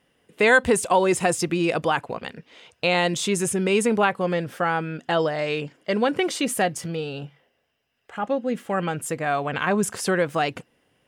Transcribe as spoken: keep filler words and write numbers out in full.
therapist always has to be a Black woman. And she's this amazing Black woman from L A. And one thing she said to me probably four months ago when I was sort of like